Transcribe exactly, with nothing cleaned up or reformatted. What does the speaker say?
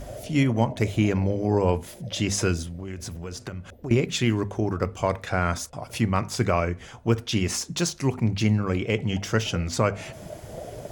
If you want to hear more of Jess's words of wisdom, we actually recorded a podcast a few months ago with Jess, just looking generally at nutrition. So